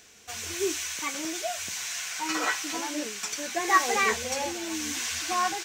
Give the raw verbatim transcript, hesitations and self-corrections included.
खाने